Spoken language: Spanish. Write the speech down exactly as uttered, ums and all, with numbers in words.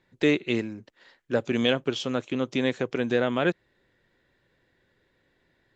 el, la primera persona que uno tiene que aprender a amar es